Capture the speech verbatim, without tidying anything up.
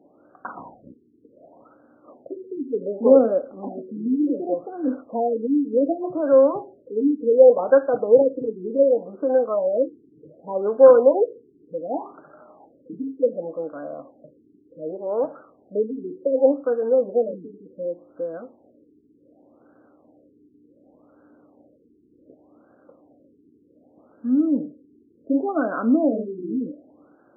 예상대로 이 대에 맞았다 넣어놨으면 미래에 무슨 거예요? 자, 요거는 제가 이렇게 하는 건가요? 자, 이거 모두 있다고 했거든요. 이건 어떻게 보여줄게요? 음, 괜찮아요. 안 매워요.